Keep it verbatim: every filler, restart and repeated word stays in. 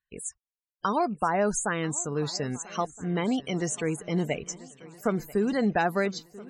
Our bioscience solutions help many industries innovate, from food and beverage